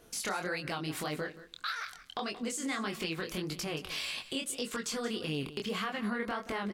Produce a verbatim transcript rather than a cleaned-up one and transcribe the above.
strawberry gummy flavor. Ah! Oh my, this is now my favorite thing to take. It's a fertility aid. If you haven't heard about them,